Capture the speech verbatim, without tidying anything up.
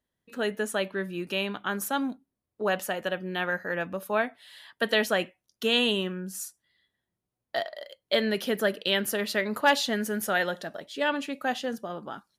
played this like review game on some website that I've never heard of before, but there's like games uh, and the kids like answer certain questions. And so I looked up like geometry questions, blah, blah, blah.